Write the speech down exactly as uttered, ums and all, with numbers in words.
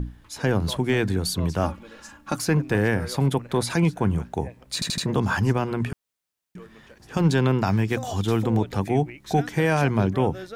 사연 소개해드렸습니다. 학생 때 성적도 상위권이었고 칭찬도 많이 받는 편. 현재는 남에게 거절도 못하고 꼭 해야 할 말도